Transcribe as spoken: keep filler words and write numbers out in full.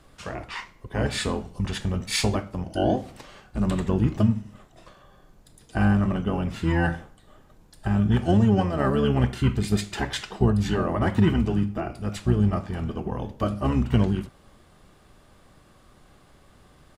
scratch. Okay, so I'm just going to select them all, and I'm going to delete them. And I'm going to go in here, and the only one that I really want to keep is this text chord zero, and I could even delete that. That's really not the end of the world, but I'm going to leave